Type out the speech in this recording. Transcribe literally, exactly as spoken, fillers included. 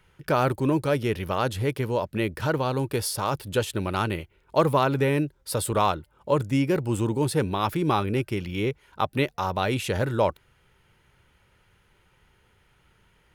کارکنوں کا یہ رواج ہے کہ وہ اپنے گھر والوں کے ساتھ جشن منانے اور والدین، سسرال اور دیگر بزرگوں سے معافی مانگنے کے لیے اپنے آبائی شہر لوٹ۔